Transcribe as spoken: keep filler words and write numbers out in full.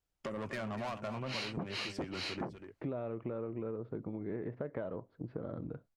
Pero lo que ganamos acá no me parece muy accesible el chorizo. Claro, claro, claro. O sea, como que está caro, sinceramente.